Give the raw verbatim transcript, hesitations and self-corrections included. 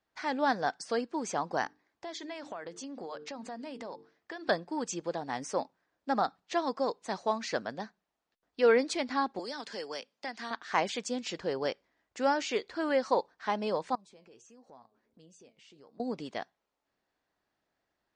太乱了，所以不想管。但是那会儿的金国正在内斗，根本顾及不到南宋。那么赵构在慌什么呢？有人劝他不要退位，但他还是坚持退位，主要是退位后还没有放权给新皇，明显是有目的的。